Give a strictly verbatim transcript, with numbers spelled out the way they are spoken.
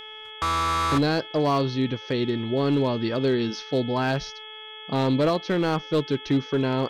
and that allows you to fade in one while the other is full blast. Um, but I'll turn off filter two for now,